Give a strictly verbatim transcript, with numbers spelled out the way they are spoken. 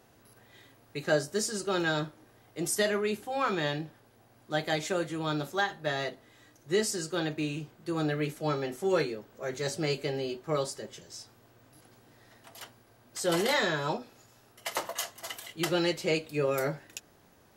Because this is going to, instead of reforming, like I showed you on the flatbed, this is going to be doing the reforming for you, or just making the purl stitches. So now, you're going to take your